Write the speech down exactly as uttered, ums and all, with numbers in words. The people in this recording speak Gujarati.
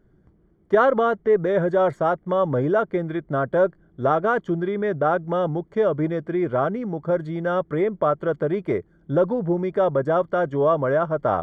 ત્યારબાદ તે બે હજાર સાતમાં મહિલા કેન્દ્રિત નાટક લાગા ચુનરી મેં દાગમાં મુખ્ય અભિનેત્રી રાની મુખર્જીના પ્રેમ પાત્ર તરીકે લઘુ ભૂમિકા બજાવતા જોવા મળ્યા હતા.